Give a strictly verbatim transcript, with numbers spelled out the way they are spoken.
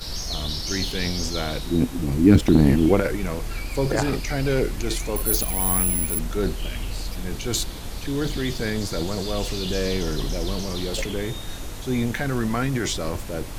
um, three things that went well yesterday, and what you know, focusing, yeah. trying to just focus on the good things, and it's just two or three things that went well for the day or that went well yesterday, so you can kind of remind yourself that